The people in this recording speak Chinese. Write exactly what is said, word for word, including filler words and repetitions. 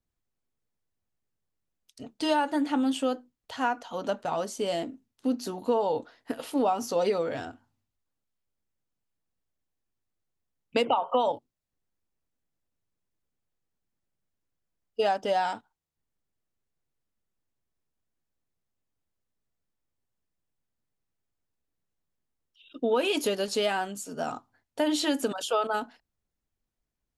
对啊，但他们说他投的保险不足够付完所有人，没保够。对啊，对啊，我也觉得这样子的。但是怎么说呢？